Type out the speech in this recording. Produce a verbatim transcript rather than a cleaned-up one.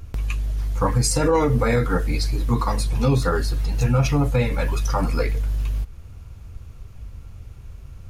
From his several biographies, his book on Spinoza received international fame and was translated.